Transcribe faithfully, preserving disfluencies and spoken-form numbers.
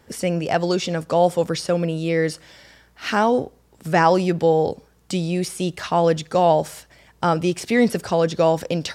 seeing the evolution of golf over so many years, how valuable do you see college golf, um, the experience of college golf in